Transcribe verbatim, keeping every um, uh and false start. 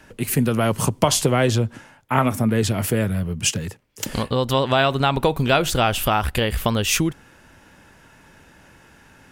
Ik vind dat wij op gepaste wijze aandacht aan deze affaire hebben besteed. Want wij hadden namelijk ook een luisteraarsvraag gekregen van de Sjoerd.